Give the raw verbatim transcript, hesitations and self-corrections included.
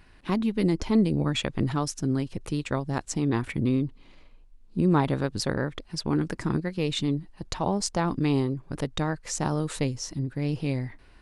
Had you been attending worship in Helstonleigh Cathedral that same afternoon, you might have observed, as one of the congregation, a tall, stout man with a dark, sallow face and gray hair.